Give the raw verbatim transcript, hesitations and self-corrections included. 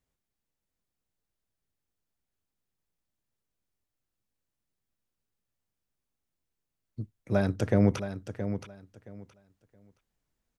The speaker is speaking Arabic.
لا انت كده مت... لا انت كده مت... لا انت كده مت... لا انت كده مت...